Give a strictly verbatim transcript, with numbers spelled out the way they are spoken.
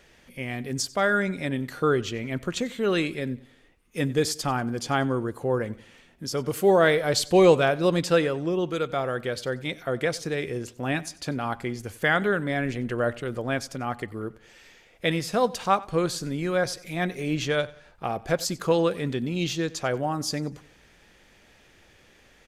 and inspiring and encouraging, and particularly in, in this time, in the time we're recording. And so before I, I spoil that, let me tell you a little bit about our guest. Our, our guest today is Lance Tanaka. He's the founder and managing director of the Lance Tanaka Group. And he's held top posts in the U S and Asia, uh, Pepsi Cola, Indonesia, Taiwan, Singapore.